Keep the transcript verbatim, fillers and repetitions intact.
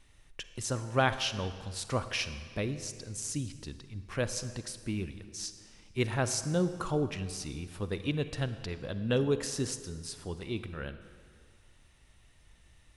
is a rational construction based and seated in present experience. It has no cogency for the inattentive and no existence for the ignorant.